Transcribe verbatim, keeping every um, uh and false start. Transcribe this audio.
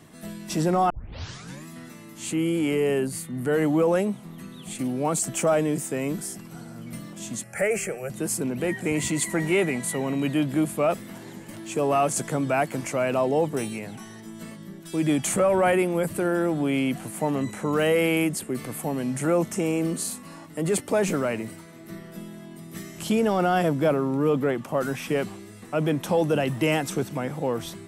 She's an honor. She is very willing. She wants to try new things. She's patient with us, and the big thing is she's forgiving. So when we do goof up, she'll allow us to come back and try it all over again. We do trail riding with her, we perform in parades, we perform in drill teams, and just pleasure riding. Keno and I have got a real great partnership. I've been told that I dance with my horse.